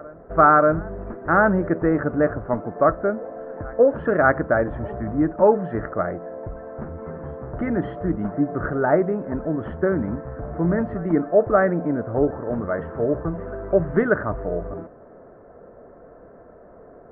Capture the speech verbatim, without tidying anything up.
varen, aanhikken tegen het leggen van contacten of ze raken tijdens hun studie het overzicht kwijt. Kinderstudie biedt begeleiding en ondersteuning voor mensen die een opleiding in het hoger onderwijs volgen of willen gaan volgen.